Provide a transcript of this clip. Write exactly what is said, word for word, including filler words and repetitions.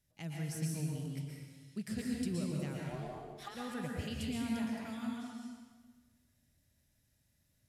every single week. We couldn't do it without you. Head over to patreon dot com